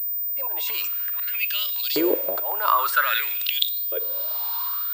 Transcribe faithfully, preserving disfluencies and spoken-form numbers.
ప్రతి మనిషి ప్రాథమిక మరియు గౌణ అవసరాలు తీర్చుకోవాలి.